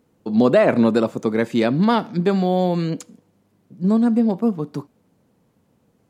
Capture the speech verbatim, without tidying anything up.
moderno della fotografia, ma abbiamo non abbiamo proprio toccato